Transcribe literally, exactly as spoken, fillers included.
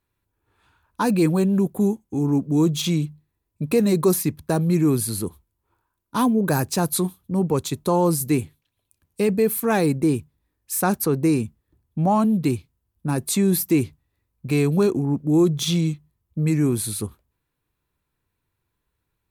A ga-enwe nnukwu urukpu ojii nke na-egosipụta mmiri ozuzo. Anwụ ga-achatụ n'ụbọchị Tọzdee, ebe Fraịde, Satọde, Mọnde na Tusde ga-enwe urukpu ojii mmiri ozuzo.